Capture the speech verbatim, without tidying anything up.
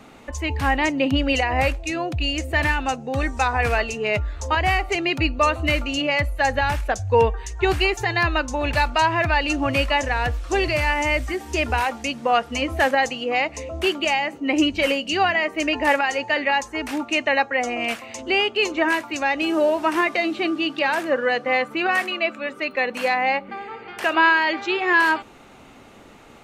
से खाना नहीं मिला है क्योंकि सना मकबूल बाहर वाली है और ऐसे में बिग बॉस ने दी है सजा सबको, क्योंकि सना मकबूल का बाहर वाली होने का राज खुल गया है, जिसके बाद बिग बॉस ने सजा दी है कि गैस नहीं चलेगी और ऐसे में घर वाले कल रात से भूखे तड़प रहे हैं। लेकिन जहां शिवानी हो वहां टेंशन की क्या जरूरत है, शिवानी ने फिर से कर दिया है कमाल। जी हाँ,